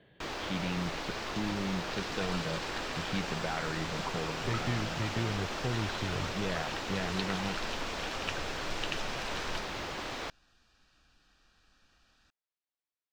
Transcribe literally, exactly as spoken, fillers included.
heating, cooling system to, to heat the batteries and cold them. They do, they do, and they're fully sealed. Yeah, yeah, you don't have to.